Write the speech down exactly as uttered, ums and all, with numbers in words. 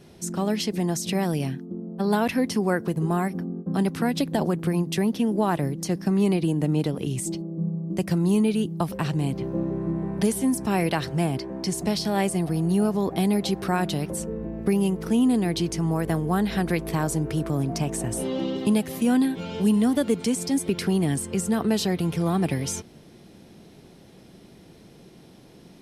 scholarship in Australia allowed her to work with Mark on a project that would bring drinking water to a community in the Middle East, the community of Ahmed. This inspired Ahmed to specialize in renewable energy projects, bringing clean energy to more than one hundred thousand people in Texas. In Acciona, we know that the distance between us is not measured in kilometers,